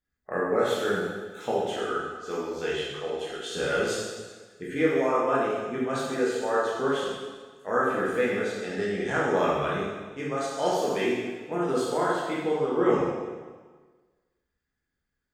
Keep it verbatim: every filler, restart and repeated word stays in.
Our Western culture, civilization culture, says if you have a lot of money, you must be the smartest person. Or if you're famous and then you have a lot of money, you must also be one of the smartest people in the room.